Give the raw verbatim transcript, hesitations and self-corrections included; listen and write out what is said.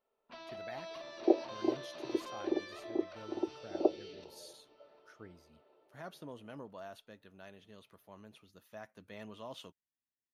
to the back or an inch to the side. You just had to go with the crowd. It was crazy. Perhaps the most memorable aspect of Nine Inch Nails' performance was the fact the band was also